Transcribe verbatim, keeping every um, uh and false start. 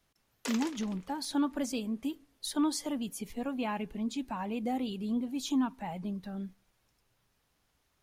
In aggiunta sono presenti sono servizi ferroviari principali da Reading vicino a Paddington.